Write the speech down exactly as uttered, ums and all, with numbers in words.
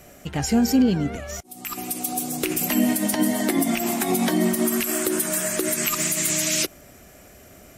Comunicación sin límites.